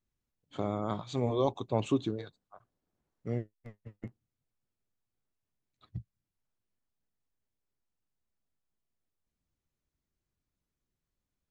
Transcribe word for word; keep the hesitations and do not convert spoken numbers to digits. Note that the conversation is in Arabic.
فحاسس الموضوع كنت مبسوط يوميا. مم.